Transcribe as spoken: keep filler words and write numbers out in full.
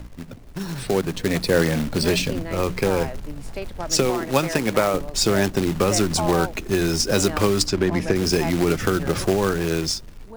for the Trinitarian position. Okay. So one thing about Sir Anthony Buzzard's work is, as opposed to maybe things that you would have heard before, is